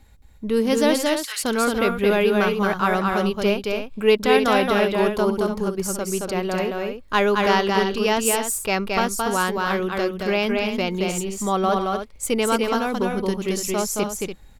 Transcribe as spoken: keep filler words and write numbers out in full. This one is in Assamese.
দুহেজাৰ ছয় চনৰ ফেব্ৰুৱাৰী মাহৰ আৰম্ভণিতে গ্ৰেটাৰ নয়ডাৰ গৌতম বুদ্ধ বিশ্ববিদ্যালয় আৰু গালগোটিয়াছ কেম্পাছ ওৱান আৰু দ্য গ্ৰেণ্ড ভেনিচ মলত চিনেমাখনৰ বহুতো দৃশ্য চিত্ৰিত